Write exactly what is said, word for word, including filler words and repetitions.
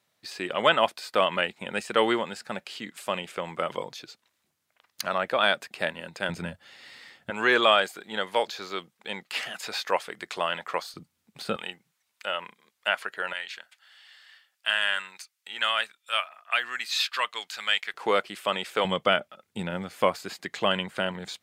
You see, I went off to start making it, and they said, oh, we want this kind of cute, funny film about vultures. And I got out to Kenya and Tanzania and realized that, you know, vultures are in catastrophic decline across the, certainly um, Africa and Asia. And, you know, I uh, I really struggled to make a quirky, funny film about, you know, the fastest declining family of